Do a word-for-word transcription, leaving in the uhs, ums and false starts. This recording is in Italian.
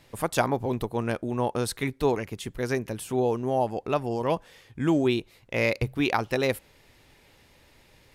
Lo facciamo appunto con uno eh, scrittore che ci presenta il suo nuovo lavoro. Lui eh, è qui al telefono